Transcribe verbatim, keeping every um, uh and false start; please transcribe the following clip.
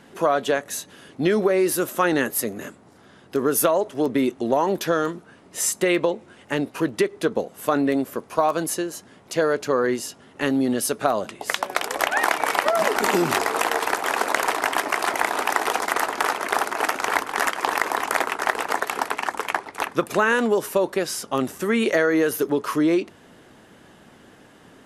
projects, new ways of financing them. The result will be long-term, stable, and predictable funding for provinces, territories, and municipalities. The plan will focus on three areas that will create